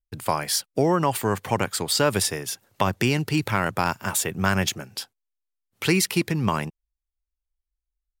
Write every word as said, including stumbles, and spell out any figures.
advice, or an offer of products or services by B N P Paribas Asset Management. Please keep in mind